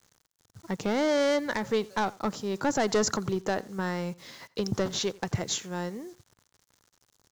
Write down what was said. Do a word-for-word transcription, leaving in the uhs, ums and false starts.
I can. I've read out. Okay, because I just completed my internship attachment.